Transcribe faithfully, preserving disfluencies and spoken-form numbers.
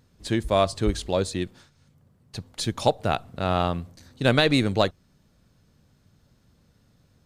too fast, too explosive to, to cop that. Um, you know, maybe even Blake